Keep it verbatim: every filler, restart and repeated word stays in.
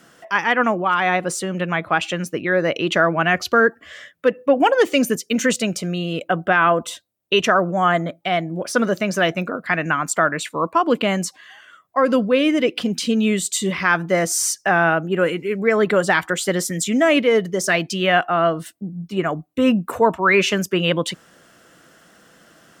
I, I don't know why I've assumed in my questions that you're the H R one expert, but but one of the things that's interesting to me about H R one and some of the things that I think are kind of non-starters for Republicans are the way that it continues to have this, um, you know, it, it really goes after Citizens United, this idea of, you know, big corporations being able to